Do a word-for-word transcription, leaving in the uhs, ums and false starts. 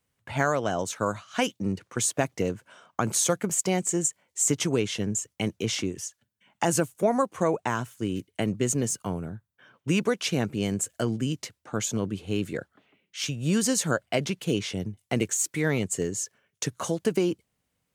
parallels her heightened perspective on circumstances, situations, and issues. As a former pro athlete and business owner, Libra champions elite personal behavior. She uses her education and experiences to cultivate